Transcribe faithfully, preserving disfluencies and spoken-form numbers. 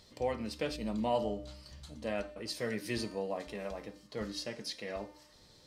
Important, especially in a model that is very visible, like a, like a thirty second scale.